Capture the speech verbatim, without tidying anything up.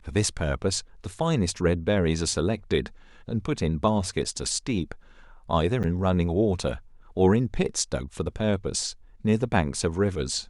For this purpose, the finest red berries are selected and put in baskets to steep, either in running water or in pits dug for the purpose, near the banks of rivers.